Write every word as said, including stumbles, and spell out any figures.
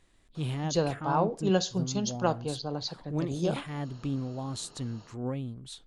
He had jutge de pau i les funcions pròpies de la secretaria, when he had been lost in dreams.